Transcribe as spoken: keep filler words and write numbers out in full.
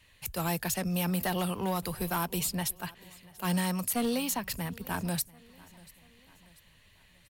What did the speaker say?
tehty aikaisemmin ja miten on luotu hyvää bisnestä tai näin, mutta sen lisäksi meidän pitää myös